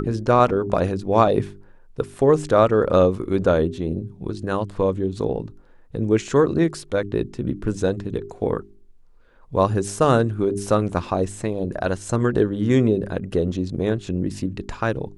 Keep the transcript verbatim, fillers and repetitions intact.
his daughter by his wife, the fourth daughter of Udaijin, was now twelve years old and was shortly expected to be presented at court, while his son, who had sung the high sand at a summer day reunion at Genji's mansion, received a title.